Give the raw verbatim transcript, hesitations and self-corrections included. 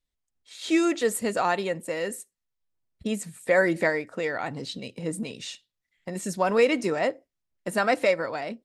huge as his audience is, he's very, very clear on his, his niche. And this is one way to do it. It's not my favorite way,